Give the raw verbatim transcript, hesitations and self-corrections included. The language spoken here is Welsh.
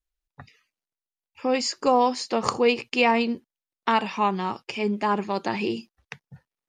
Rhoes gost o chweigiau'n ar honno cyn darfod â hi.